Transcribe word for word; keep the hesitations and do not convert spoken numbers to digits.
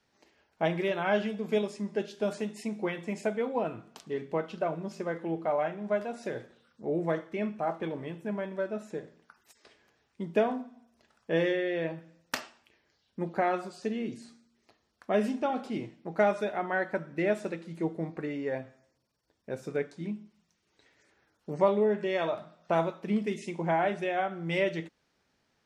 A engrenagem do Velocímetro Titan cento e cinquenta sem saber o ano. Ele pode te dar uma, você vai colocar lá e não vai dar certo. Ou vai tentar pelo menos, né, mas não vai dar certo. Então, é... no caso seria isso. Mas então aqui, no caso a marca dessa daqui que eu comprei é essa daqui. O valor dela estava trinta e cinco reais, é a média.